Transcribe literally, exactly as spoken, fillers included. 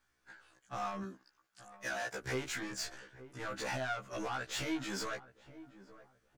um, you know, at the Patriots, you know, to have a lot of changes like